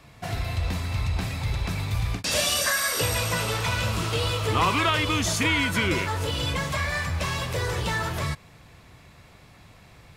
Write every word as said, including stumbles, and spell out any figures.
ラブライブシリーズ。